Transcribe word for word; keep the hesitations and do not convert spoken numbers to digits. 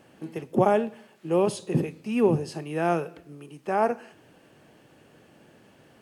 ante el cual los efectivos de sanidad militar